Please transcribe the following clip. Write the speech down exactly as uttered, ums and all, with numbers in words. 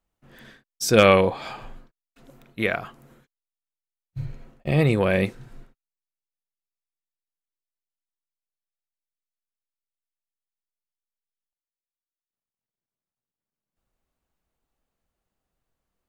So, yeah. Anyway.